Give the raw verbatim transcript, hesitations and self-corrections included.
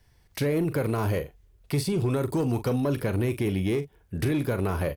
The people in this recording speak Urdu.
ٹرین کرنا ہے، کسی ہنر کو مکمل کرنے کے لیے ڈرل کرنا ہے۔